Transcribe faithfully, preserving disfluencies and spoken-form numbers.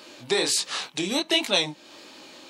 this, do you think